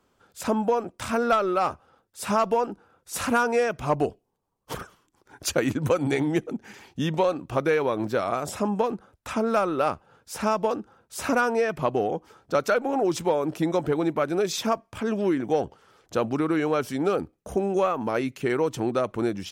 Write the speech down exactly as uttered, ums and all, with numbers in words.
삼 번 탈랄라, 사 번 사랑의 바보. 자, 일 번 냉면, 이 번 바다의 왕자, 삼 번 탈랄라, 사 번 사랑의 바보. 자, 짧은 건 오십 원, 긴 건 백 원이 빠지는 샵 팔구일공. 자, 무료로 이용할 수 있는 콩과 마이케이로 정답 보내주시